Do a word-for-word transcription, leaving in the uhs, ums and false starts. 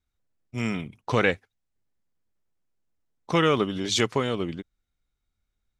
Hmm, Kore. Kore olabilir, Japonya olabilir.